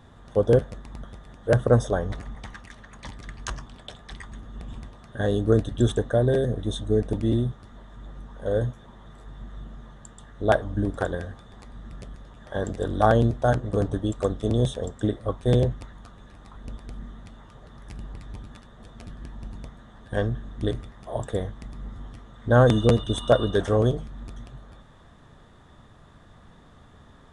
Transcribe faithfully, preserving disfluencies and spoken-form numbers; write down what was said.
for the reference line. And you're going to choose the color, which is going to be a light blue color, and the line type is going to be continuous, and click OK and click OK. Now you're going to start with the drawing.